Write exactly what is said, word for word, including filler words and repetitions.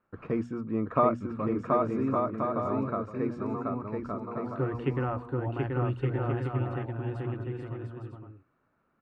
Cases being caught, cases being caught, being caught, caught, cases, go ahead, kick it off, go ahead, kick it off, kick it off, kick it off, kick it off.